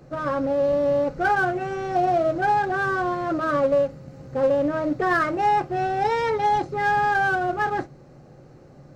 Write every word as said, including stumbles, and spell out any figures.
Suame kone nola male kalenon kane hele so